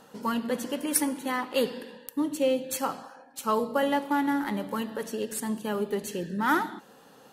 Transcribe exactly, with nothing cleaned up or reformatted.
Point પછી કેટલી સંખ્યા? એક. શું છે? છ. છ ઉપર લખવાના અને પોઈન્ટ પછી એક સંખ્યા હોય તો છેદમાં